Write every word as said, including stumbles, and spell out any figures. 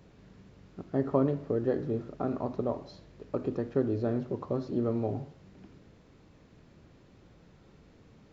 iconic projects with unorthodox architectural designs will cost even more